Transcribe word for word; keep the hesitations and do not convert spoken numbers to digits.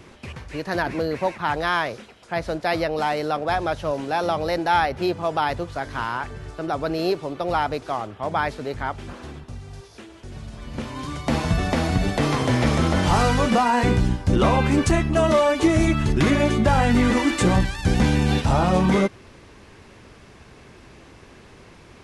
ถือถนัดมือพกพาง่ายใครสนใจอย่างไรลองแวะมาชมและลองเล่นได้ที่พ่อบายทุกสาขาสำหรับวันนี้ผมต้องลาไปก่อนพ่อบายสวัสดีครับPowerbike โลกแห่งเทคโนโลยีเลือกได้ไม่รู้จบ Power